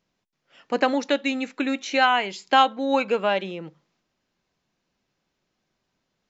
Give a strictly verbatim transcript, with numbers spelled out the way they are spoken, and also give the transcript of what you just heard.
Потому что ты не включаешь, с тобой говорим.